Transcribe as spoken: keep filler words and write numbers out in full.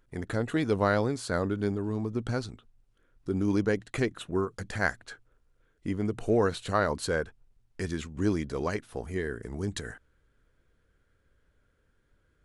In the country, the violins sounded in the room of the peasant. The newly baked cakes were attacked. Even the poorest child said, "It is really delightful here in winter."